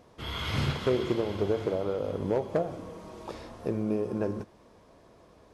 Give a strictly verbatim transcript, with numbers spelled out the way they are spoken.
تخيل كده وانت داخل على الموقع ان انك